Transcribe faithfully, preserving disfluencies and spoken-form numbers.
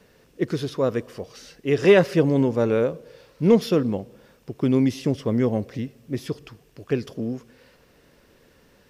et que ce soit avec force. Et réaffirmons nos valeurs, non seulement pour que nos missions soient mieux remplies, mais surtout pour qu'elles trouvent